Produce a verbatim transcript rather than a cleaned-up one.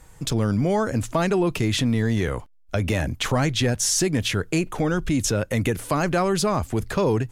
to learn more and find a location near you. Again, try Jet's signature eight-corner pizza and get five dollars off with code